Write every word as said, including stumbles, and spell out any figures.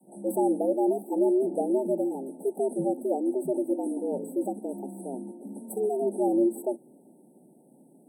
우선 멜번의 감염 및 면역에 대한 피터도버티 연구소를 기반으로 시작될 것으로 생명을 구하는 실험